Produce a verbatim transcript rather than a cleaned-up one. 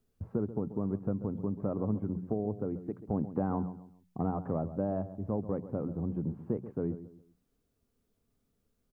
Service points one, return points one, total of one hundred and four, so he's six points down on Alcaraz there. His whole break total is one hundred and six, so he's